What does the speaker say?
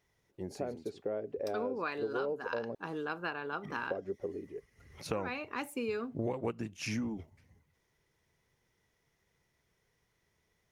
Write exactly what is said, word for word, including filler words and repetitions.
in times described as oh, I love that. I love that. I love that. Quadriplegic. So, all right, I see you. What what did you